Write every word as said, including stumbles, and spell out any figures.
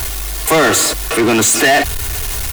First, we're gonna step